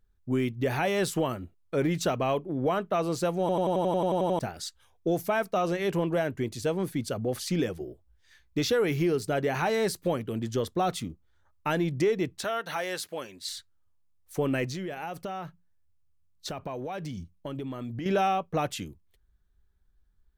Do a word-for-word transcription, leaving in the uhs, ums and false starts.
with the highest one reach about one thousand seven hundred meters or five thousand eight hundred twenty-seven feet above sea level. The Shere Hills are the highest point on the Jos Plateau, and it did the third highest points for Nigeria after Chapawadi on the Mambila Plateau.